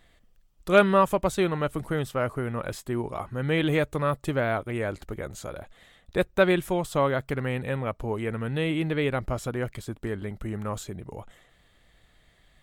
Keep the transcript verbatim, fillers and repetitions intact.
Drömmar för personer med funktionsvariationer är stora, men möjligheterna tyvärr rejält begränsade. Detta vill Forshagaakademin ändra på genom en ny individanpassad yrkesutbildning på gymnasienivå.